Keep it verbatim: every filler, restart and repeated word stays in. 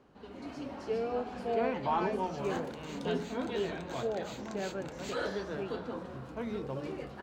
zero four five zero eight four seven six three.